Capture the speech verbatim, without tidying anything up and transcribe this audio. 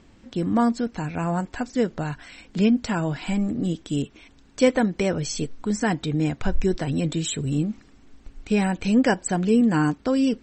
ki mangzu ta rawan takzwe ba lin tao hen ni ki jedam bewa shi kunsan dume papgyu da yen du shuyin. Tiang tenggap zamling na toyi